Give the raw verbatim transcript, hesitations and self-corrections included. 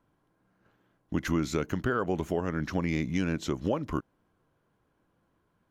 which was uh, comparable to four hundred twenty-eight units of one person.